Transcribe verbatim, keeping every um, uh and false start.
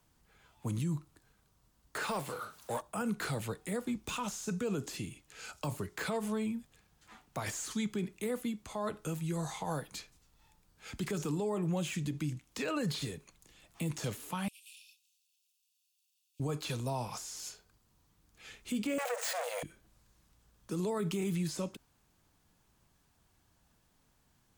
when you cover or uncover every possibility of recovering by sweeping every part of your heart. Because the Lord wants you to be diligent into finding what you lost. He gave it to you. The Lord gave you something.